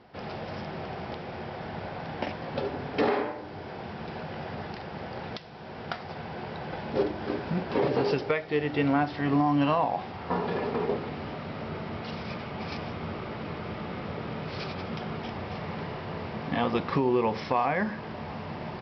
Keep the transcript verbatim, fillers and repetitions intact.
As I suspected, it didn't last very long at all. That was a cool little fire.